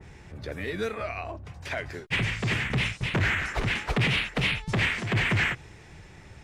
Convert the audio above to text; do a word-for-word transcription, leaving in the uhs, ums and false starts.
じゃねえだろったく。